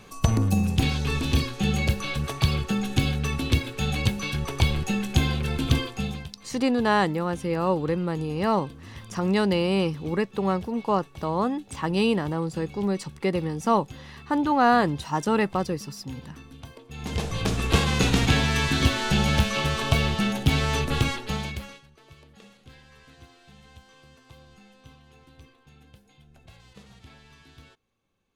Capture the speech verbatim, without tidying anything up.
수디 누나 안녕하세요. 오랜만이에요. 작년에 오랫동안 꿈꿔왔던 장애인 아나운서의 꿈을 접게 되면서 한동안 좌절에 빠져 있었습니다.